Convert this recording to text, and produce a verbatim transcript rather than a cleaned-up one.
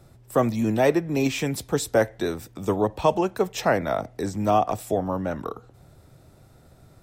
From the United Nations perspective, the Republic of China is not a former member.